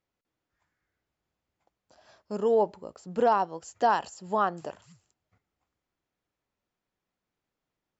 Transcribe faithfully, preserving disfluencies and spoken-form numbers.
роблокс бравл старс вандер